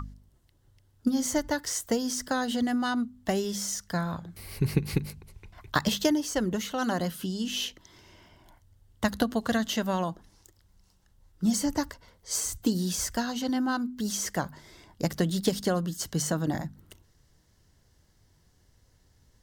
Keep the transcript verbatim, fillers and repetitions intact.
Mně se tak stejská, že nemám pejska. A ještě než jsem došla na refíš, tak to pokračovalo. Mně se tak stýská, že nemám píska. Jak to dítě chtělo být spisovné.